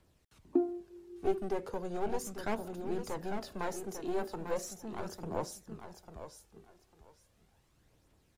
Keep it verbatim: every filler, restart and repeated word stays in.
Wegen der Corioliskraft weht der Wind meistens eher von Westen als von Osten.